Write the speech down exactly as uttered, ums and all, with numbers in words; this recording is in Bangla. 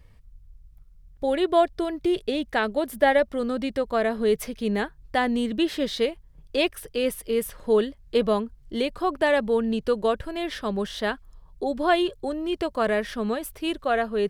পরিবর্তনটি এই কাগজ দ্বারা প্রণোদিত করা হয়েছে কিনা, তা নির্বিশেষে, এক্সএসএস হোল এবং লেখক দ্বারা বর্ণিত গঠনের সমস্যা, উভয়ই উন্নীত করার সময় স্থির করা হয়েছে।